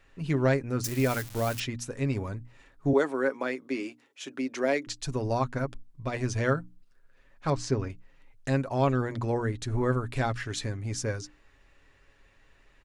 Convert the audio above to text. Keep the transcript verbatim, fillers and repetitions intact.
You write in those idiotic broadsheets that anyone, whoever it might be, should be dragged to the lockup by his hair? How silly. And honor and glory to whoever captures him, he says.